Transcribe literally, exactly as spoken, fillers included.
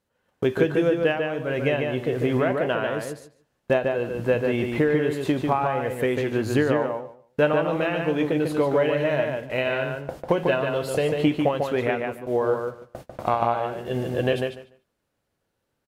We could do it that way, but again, you can, if you recognize that the, that the period is two pi and your phase shift is zero, then automatically we can just go right ahead and put down those same key points we had before uh, in, in initial.